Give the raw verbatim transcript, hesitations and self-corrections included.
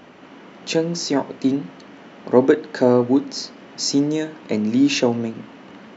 Chng Seok Tin Robet Carr Woods Senior and Lee Shao Meng